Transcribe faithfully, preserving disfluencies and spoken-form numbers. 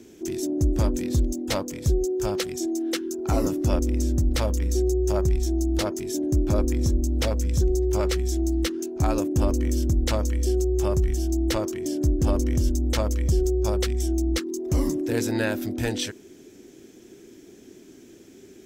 Puppies, puppies, puppies. I love puppies, puppies, puppies, puppies, puppies, puppies, puppies. I love puppies, puppies, puppies, puppies, puppies, puppies, puppies. There's an F in Pincher.